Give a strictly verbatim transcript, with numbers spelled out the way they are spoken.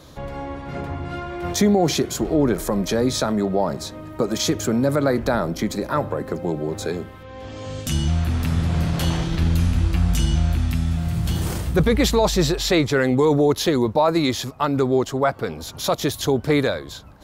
Two more ships were ordered from J. Samuel White, but the ships were never laid down due to the outbreak of World War Two. The biggest losses at sea during World War Two were by the use of underwater weapons, such as torpedoes.